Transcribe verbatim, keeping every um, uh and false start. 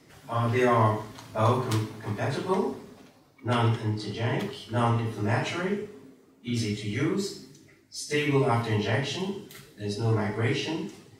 Uh, they are biocompatible, non-antigenic, non-inflammatory, easy to use, stable after injection, there's no migration,